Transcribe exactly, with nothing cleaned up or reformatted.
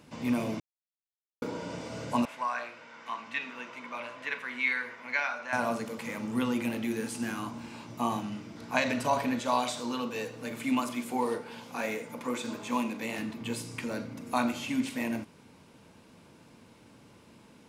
you know, on the fly. Um, didn't really think about it. Did it for a year. When I got out of that, I was like, okay, I'm really gonna do this now. Um, I had been talking to Josh a little bit, like a few months before I approached him to join the band, just because I'm a huge fan of